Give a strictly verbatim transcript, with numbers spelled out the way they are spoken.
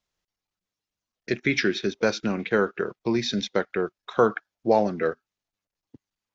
It features his best-known character, Police Inspector Kurt Wallander.